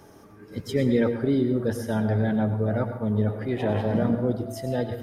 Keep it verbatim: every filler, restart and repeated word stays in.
Ikiyongera kuri ibi ugasanga biranagora kongera kwijajara ngo igitsina gifatane.